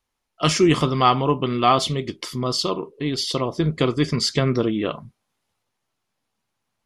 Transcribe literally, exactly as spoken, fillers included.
Acu yexdem Ɛemru ben Lɛaṣ mi yeṭṭef Maṣer, yesserɣ timkeṛḍit n Skandriya.